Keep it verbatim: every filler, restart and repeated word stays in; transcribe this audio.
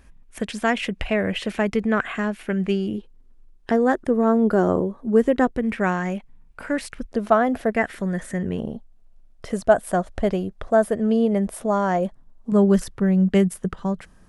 such as I should perish if I did not have from thee. I let the wrong go, withered up and dry, cursed with divine forgetfulness in me. 'Tis but self-pity, pleasant, mean, and sly, low whispering bids the paltry